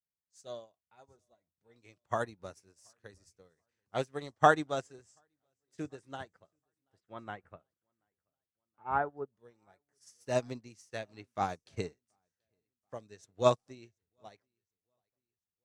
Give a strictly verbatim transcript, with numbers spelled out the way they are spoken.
So I was like bringing party buses. Crazy story. I was bringing party buses to this nightclub, this one nightclub. I would bring like seventy, seventy-five kids from this wealthy, like